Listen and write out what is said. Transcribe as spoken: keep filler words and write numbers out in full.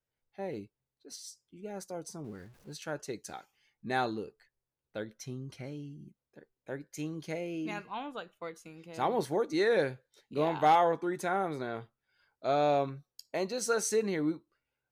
hey, just you gotta start somewhere. Let's try TikTok. Now look, thirteen K, thirteen K. Yeah, it's almost like fourteen K. It's almost fourteen. Yeah, going yeah. viral three times now. Um, and just us sitting here, we